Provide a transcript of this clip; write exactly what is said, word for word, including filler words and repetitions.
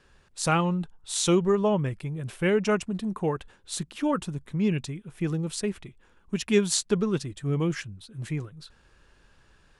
Sound, sober lawmaking and fair judgment in court secure to the community a feeling of safety, which gives stability to emotions and feelings.